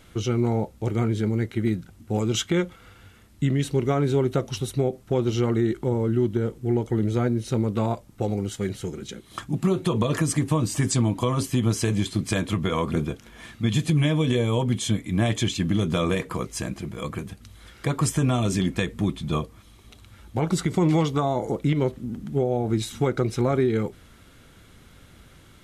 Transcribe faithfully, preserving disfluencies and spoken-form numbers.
Ženo, organizujemo neki vid podrške i mi smo organizovali tako što smo podržali o, ljude u lokalnim zajednicama da pomognu svojim sugrađanima. Upravo to, Balkanski fond sticajem okolnosti ima sedište u centru Beograda. Međutim, nevolja je obično i najčešće bila daleko od centra Beograda. Kako ste nalazili taj put do... Balkanski fond možda ima o, svoje kancelarije